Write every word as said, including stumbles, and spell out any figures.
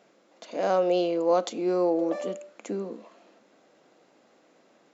Tell me what you would do.